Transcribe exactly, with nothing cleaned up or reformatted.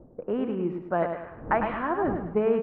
the eighties, but I have a vague